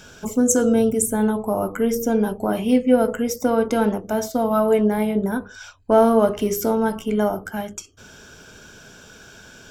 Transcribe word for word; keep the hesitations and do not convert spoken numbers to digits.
mafunzo mengi sana kwa Wakristo, na kwa hivyo Wakristo wote wanapaswa wawe nayo na wawe wakisoma kila wakati.